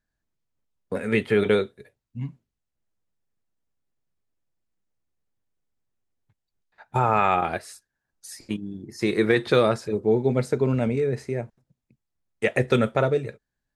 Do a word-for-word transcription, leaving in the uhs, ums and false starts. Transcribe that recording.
Bueno, de hecho, yo creo que... ¿Mm? Ah, s- sí, sí. De hecho, hace poco conversé con una amiga y decía, "Ya, esto no es para pelear.